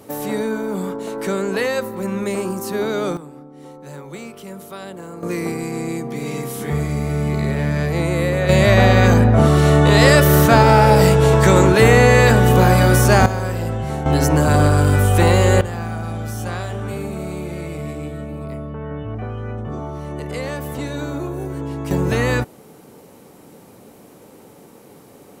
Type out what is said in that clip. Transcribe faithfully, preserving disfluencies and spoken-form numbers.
If you could live with me too, then we can finally be free. Yeah, yeah, yeah. If I could live by your side, there's nothing else I need. And if you can live